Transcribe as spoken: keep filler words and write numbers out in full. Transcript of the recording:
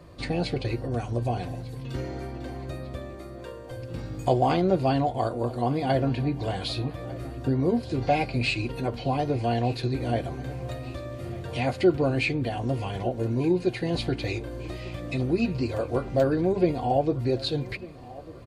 transfer tape around the vinyl. Align the vinyl artwork on the item to be blasted, remove the backing sheet and apply the vinyl to the item. After burnishing down the vinyl, remove the transfer tape and weed the artwork by removing all the bits and pieces.